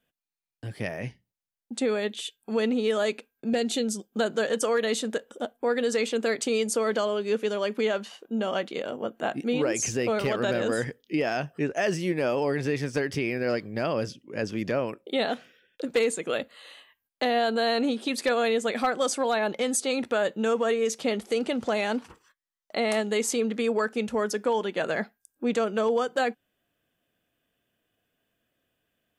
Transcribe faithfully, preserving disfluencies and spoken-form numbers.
Okay. To which, when he, like, mentions that the, it's Organization th- Organization thirteen, Sora, Donald, and Goofy, they're like, we have no idea what that means. Right, because they can't remember. Yeah. As you know, Organization thirteen, they're like, no, as as we don't. Yeah, basically. And then he keeps going, he's like, Heartless rely on instinct, but nobodies can think and plan, and they seem to be working towards a goal together. We don't know what that